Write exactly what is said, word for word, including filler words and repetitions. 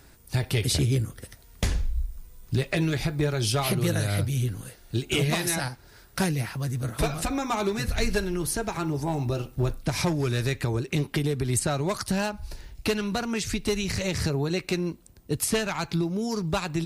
هكيك شيء هينو كده، لأنه يحب يرجع يحب له يحب يهينه الإهانة. قال يا حبادي بالرحمة. فما معلومات أيضا أنه سبعة نوفمبر والتحول هذاك والانقلاب اللي صار وقتها كان مبرمج في تاريخ آخر، ولكن تسارعت الأمور بعد